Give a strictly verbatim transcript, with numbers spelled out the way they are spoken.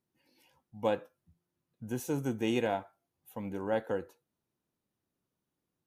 But this is the data from the record